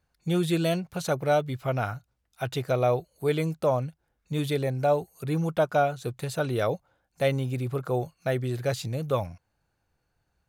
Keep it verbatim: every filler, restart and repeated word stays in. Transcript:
New Zealand फोसाबग्रा बिफानआ आथिखालाव Wellington, निउजिलेन्डआव Rimutaka जोबथेसालियाव दायनिगिरिफोरखौ नायबिजिरगासिनो दं।